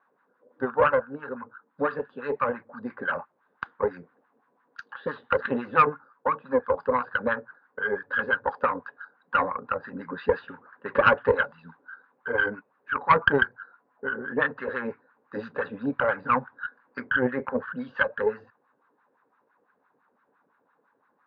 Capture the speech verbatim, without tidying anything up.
de voir l'avenir moins attiré par les coups d'éclat. Voyez. C'est parce que les hommes ont une importance quand même euh, très importante dans, dans ces négociations, les caractères, disons. Euh, je crois que euh, l'intérêt des États-Unis, par exemple, est que les conflits s'apaisent